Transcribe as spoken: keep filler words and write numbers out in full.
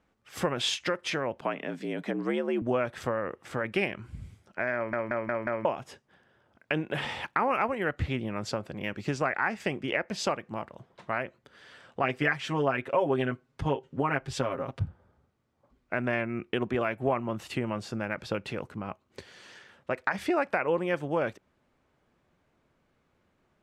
from a structural point of view, can really work for, for a game. Um, but, and I want, I want your opinion on something here, because like, I think the episodic model, right? Like the actual, like, oh, we're going to put one episode up and then it'll be like one month, two months, and then episode two will come out. Like, I feel like that only ever worked